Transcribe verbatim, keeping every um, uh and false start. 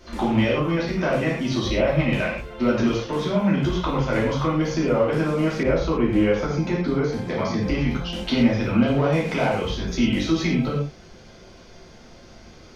comunidad universitaria y sociedad en general. Durante los próximos minutos conversaremos con investigadores de la universidad sobre diversas inquietudes en temas científicos, quienes en un lenguaje claro, sencillo y sucinto